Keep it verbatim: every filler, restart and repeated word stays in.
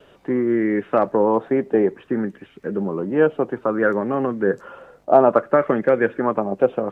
ότι θα προωθείται η επιστήμη της εντομολογίας, ότι θα διαργωνώνονται ανατακτά χρονικά διαστήματα ανά τέσσερα